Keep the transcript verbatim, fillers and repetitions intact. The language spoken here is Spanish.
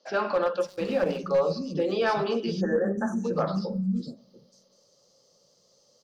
con otros periódicos, tenía un índice de ventas muy bajo.